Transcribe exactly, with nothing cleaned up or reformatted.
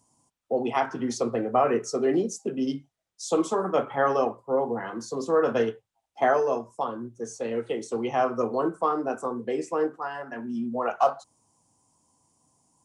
well, we have to do something about it. So there needs to be some sort of a parallel program, some sort of a parallel fund to say, okay, so we have the one fund that's on the baseline plan that we want to up